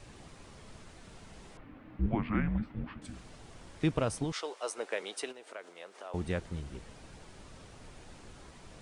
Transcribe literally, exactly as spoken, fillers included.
Уважаемый слушатель, ты прослушал ознакомительный фрагмент аудиокниги.